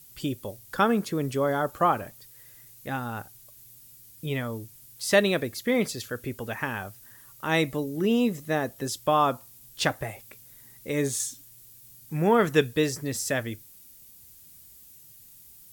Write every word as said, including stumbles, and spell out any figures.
people coming to enjoy our product, uh, you know, setting up experiences for people to have. I believe that this Bob Chapek is more of the business savvy